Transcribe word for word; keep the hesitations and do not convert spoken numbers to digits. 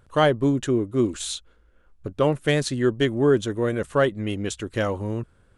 Cry boo to a goose. But don't fancy your big words are going to frighten me, Mister Calhoun.